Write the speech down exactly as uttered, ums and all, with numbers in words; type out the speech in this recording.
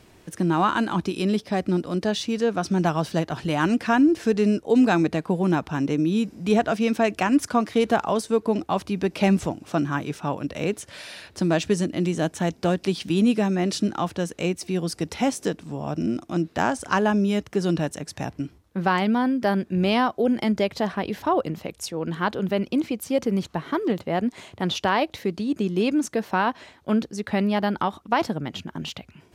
Jetzt genauer an, auch die Ähnlichkeiten und Unterschiede, was man daraus vielleicht auch lernen kann für den Umgang mit der Corona-Pandemie. Die hat auf jeden Fall ganz konkrete Auswirkungen auf die Bekämpfung von H I V und AIDS. Zum Beispiel sind in dieser Zeit deutlich weniger Menschen auf das AIDS-Virus getestet worden. Und das alarmiert Gesundheitsexperten. Weil man dann mehr unentdeckte H I V-Infektionen hat. Und wenn Infizierte nicht behandelt werden, dann steigt für die die Lebensgefahr und sie können ja dann auch weitere Menschen anstecken.